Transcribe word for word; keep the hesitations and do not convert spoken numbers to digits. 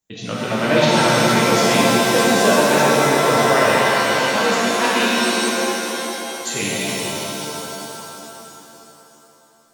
Original denomination